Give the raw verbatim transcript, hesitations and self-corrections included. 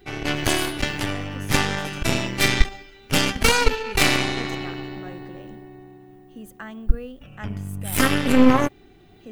He's angry and scared.